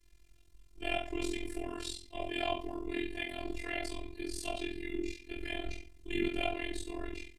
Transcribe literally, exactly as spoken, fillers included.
That twisting force of the outboard weight hanging on the transom is such a huge advantage. Leave it that way in storage.